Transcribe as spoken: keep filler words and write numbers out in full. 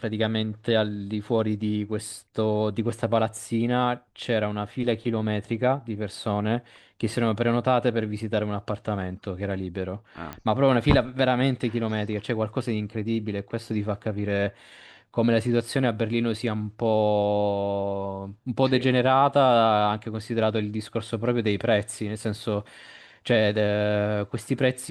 praticamente al di fuori di questo, di questa palazzina c'era una fila chilometrica di persone che si erano prenotate per visitare un appartamento che era libero. Ah, Ma proprio una fila veramente chilometrica, c'è qualcosa di incredibile e questo ti fa capire come la situazione a Berlino sia un po', un po' sì. degenerata, anche considerato il discorso proprio dei prezzi, nel senso, cioè, de- questi prezzi